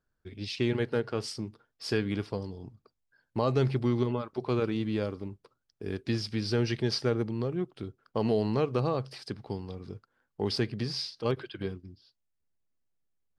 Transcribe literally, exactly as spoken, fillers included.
İlişkiye girmekten kastım sevgili falan olmak. Madem ki bu uygulamalar bu kadar iyi bir yardım. e, biz bizden önceki nesillerde bunlar yoktu. Ama onlar daha aktifti bu konularda. Oysa ki biz daha kötü bir yerdeyiz.